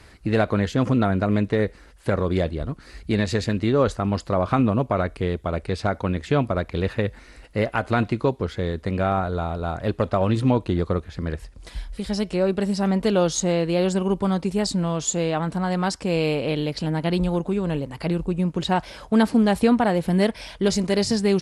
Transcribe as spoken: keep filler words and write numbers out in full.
y de la conexión fundamentalmente ferroviaria, ¿no? Y en ese sentido estamos trabajando, ¿no? para que para que esa conexión, para que el eje eh, atlántico pues eh, tenga la, la, el protagonismo que yo creo que se merece. Fíjese que hoy precisamente los eh, diarios del Grupo Noticias nos eh, avanzan además que el ex lehendakari Iñigo Urkullu, bueno, el lehendakari Urkullu impulsa una fundación para defender los intereses de